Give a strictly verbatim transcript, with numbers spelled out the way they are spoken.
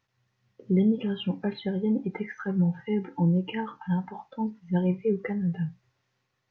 L'émigration algérienne est extrêmement faible en égard à l'importance des arrivées au Canada.